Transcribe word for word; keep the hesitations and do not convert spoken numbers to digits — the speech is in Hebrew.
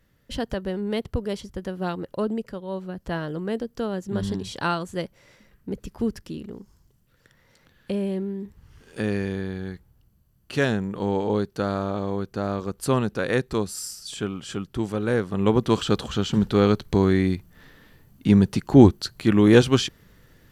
שאתה באמת פוגש את הדבר מאוד מקרוב ואתה לומד אותו, אז מה שנשאר זה מתיקות, כאילו. כן, או את הרצון, את האתוס של טוב הלב. אני לא בטוח שהתחושה שמתוארת פה היא מתיקות. כאילו, יש בה...